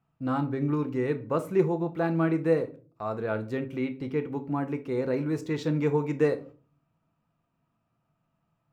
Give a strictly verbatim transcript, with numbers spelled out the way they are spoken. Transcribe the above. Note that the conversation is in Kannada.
ನಾನ್ ಬೆಂಗ್ಳೂರ್ಗೆ ಬಸ್ಲಿ ಹೋಗೋ ಪ್ಲಾನ್ ಮಾಡಿದ್ದೆ, ಆದ್ರೆ ಅರ್ಜೆಂಟ್ಲಿ ಟಿಕೆಟ್ ಬುಕ್ ಮಾಡ್ಲಿಕ್ಕೆ ರೈಲ್ವೆ ಸ್ಟೇಷನ್ಗೆ ಹೋಗಿದ್ದೆ.